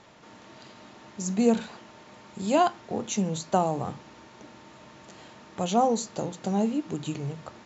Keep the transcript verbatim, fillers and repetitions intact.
сбер я очень устала пожалуйста установи будильник